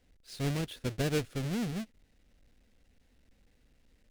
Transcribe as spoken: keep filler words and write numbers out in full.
So much the better for me.